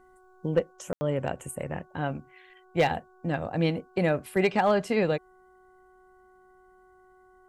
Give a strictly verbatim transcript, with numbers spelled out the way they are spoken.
literally about to say that. Um, yeah, no, I mean, you know, Frida Kahlo too, like